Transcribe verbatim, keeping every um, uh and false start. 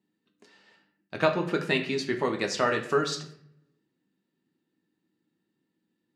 A couple of quick thank yous before we get started. First,